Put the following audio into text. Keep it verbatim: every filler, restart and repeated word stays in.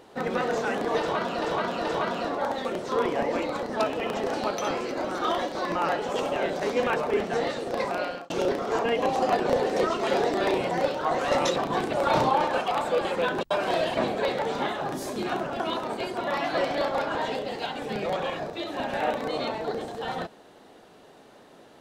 You must be there.